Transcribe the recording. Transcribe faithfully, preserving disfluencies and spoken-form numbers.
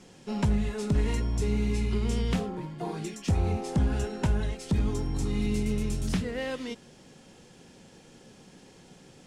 Will it be mm. before you treat her like your queen? Tell me.